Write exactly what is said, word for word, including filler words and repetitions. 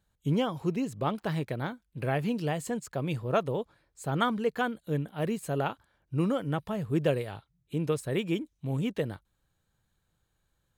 ᱤᱧᱟᱹᱜ ᱦᱩᱫᱤᱥ ᱵᱟᱝ ᱛᱟᱦᱮᱸ ᱠᱟᱱᱟ ᱰᱨᱟᱭᱵᱷᱤᱝ ᱞᱟᱭᱥᱮᱱᱥ ᱠᱟᱹᱢᱤ ᱦᱚᱨᱟ ᱫᱚ ᱥᱟᱱᱟᱢ ᱞᱮᱠᱟᱱ ᱟᱹᱱᱼᱟᱹᱨᱤ ᱥᱟᱞᱟᱜ ᱱᱩᱱᱟᱹᱜ ᱱᱟᱯᱟᱭ ᱦᱩᱭ ᱫᱟᱲᱮᱭᱟᱜᱼᱟ ᱾ ᱤᱧ ᱫᱚ ᱥᱟᱹᱨᱤᱜᱮᱧ ᱢᱩᱦᱤᱛ ᱮᱱᱟ ᱾